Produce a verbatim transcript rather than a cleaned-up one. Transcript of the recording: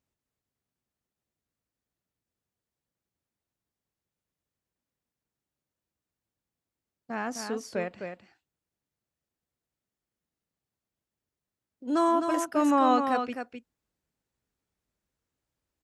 Ah, súper. No, pues como capi